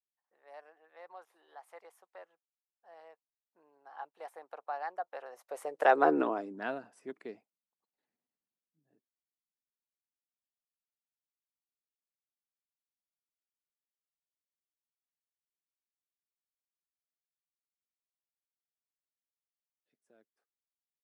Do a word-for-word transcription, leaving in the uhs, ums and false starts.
Ver vemos las series súper, eh, mm, amplias en propaganda, pero después en trama no hay nada, ¿sí o qué? Exacto.